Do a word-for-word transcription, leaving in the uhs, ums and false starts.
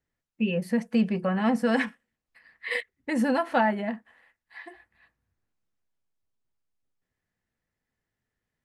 Sí, eso es típico, ¿no? Eso, eso no falla.